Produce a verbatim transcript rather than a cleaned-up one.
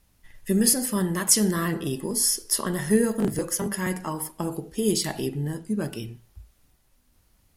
Wir müssen von nationalen Egos zu einer höheren Wirksamkeit auf europäischer Ebene übergehen.